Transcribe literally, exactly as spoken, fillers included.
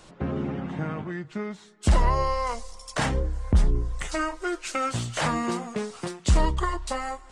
Can we just talk? Can we just talk? Talk about